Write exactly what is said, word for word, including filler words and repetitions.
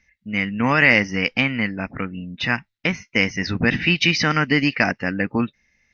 Nel nuorese e nella provincia estese superfici sono dedicate alle colture